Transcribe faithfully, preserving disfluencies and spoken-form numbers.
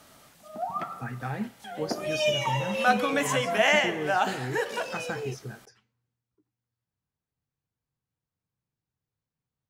Bye bye, was using a commercial. Ma come sei bella! Asahi Slat.